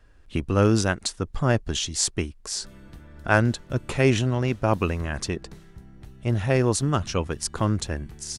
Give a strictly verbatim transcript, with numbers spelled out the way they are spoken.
He blows at the pipe as she speaks, and, occasionally bubbling at it, inhales much of its contents.